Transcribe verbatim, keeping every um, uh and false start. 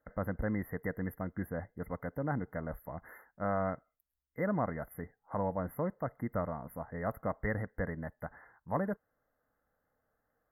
tai sen premissi, että tietää mistä on kyse, jos vaikka ette ole nähnytkään leffaa. Öö, Elmar-Jatsi haluaa vain soittaa kitaraansa ja jatkaa perheperinnettä. Valitettavasti